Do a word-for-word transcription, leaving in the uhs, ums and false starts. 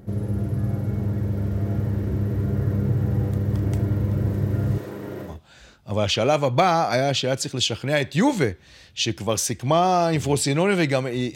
אבל השלב הבא היה שהיה צריך לשכנע את יובה, שכבר סיכמה עם פרוסיניוני וגם